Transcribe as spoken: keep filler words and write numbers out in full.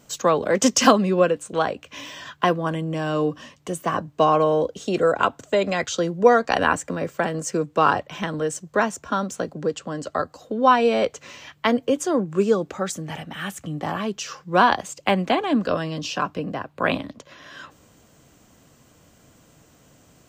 stroller to tell me what it's like. I want to know, does that bottle heater up thing actually work? I'm asking my friends who have bought handless breast pumps, like which ones are quiet. And it's a real person that I'm asking that I trust. And then I'm going and shopping that brand.